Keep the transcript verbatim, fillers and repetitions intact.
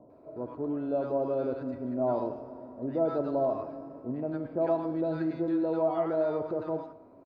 وكل ضلالة في النار. عباد الله، إن من كرم الله جل وعلا وكفى